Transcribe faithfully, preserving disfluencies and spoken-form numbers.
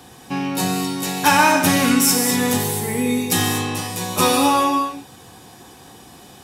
I've been set free.